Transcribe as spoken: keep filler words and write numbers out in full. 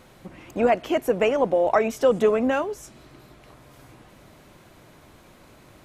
You had kits available. Are you still doing those?